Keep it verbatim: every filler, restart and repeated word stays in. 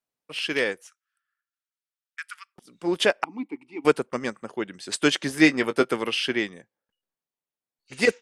расширяется. Это вот получа а мы-то где в этот момент находимся с точки зрения вот этого расширения? Где